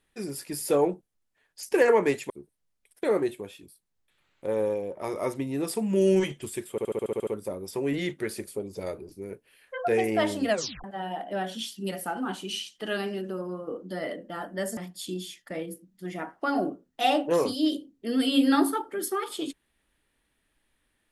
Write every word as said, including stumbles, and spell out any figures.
coisas que são extremamente, extremamente machistas. É, a- as meninas são muito sexualizadas, são hipersexualizadas, né? Uma coisa que eu acho Tem. engraçada, eu acho est- engraçado, não, acho estranho do, da, da- das artísticas do Japão é Ah, que, e não só produção artística,